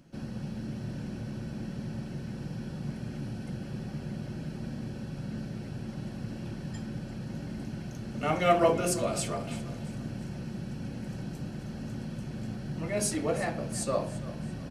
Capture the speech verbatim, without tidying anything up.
Now I'm going to rub this glass rod. We're going to see what happens. So.